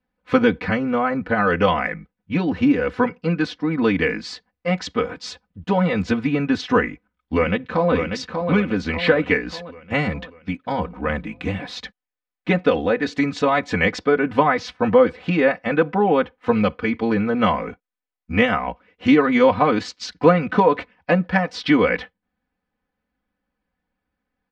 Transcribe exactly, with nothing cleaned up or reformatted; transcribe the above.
For the canine paradigm, you'll hear from industry leaders, experts, doyens of the industry, learned colleagues, movers and shakers, and the odd randy guest. Get the latest insights and expert advice from both here and abroad from the people in the know. Now, here are your hosts, Glenn Cook and Pat Stewart.